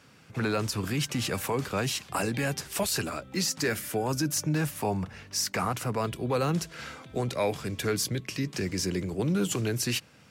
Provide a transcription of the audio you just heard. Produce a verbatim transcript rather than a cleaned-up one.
Dann so richtig erfolgreich. Albert Vosseler ist der Vorsitzende vom Skatverband Oberland und auch in Tölz Mitglied der Geselligen Runde, so nennt sich